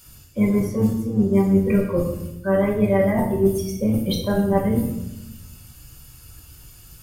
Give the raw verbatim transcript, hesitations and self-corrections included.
Hemezortzi mila metroko garaierara iritsi zen estandaren